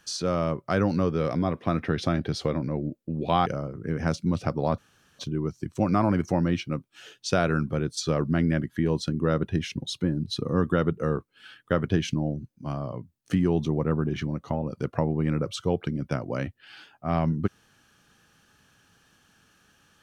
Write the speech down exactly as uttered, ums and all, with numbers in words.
Uh, I don't know the, I'm not a planetary scientist, so I don't know why. Uh, it has must have a lot to do with the form, not only the formation of Saturn, but its uh, magnetic fields and gravitational spins or gravi- or gravitational uh, fields or whatever it is you want to call it. That probably ended up sculpting it that way. Um, but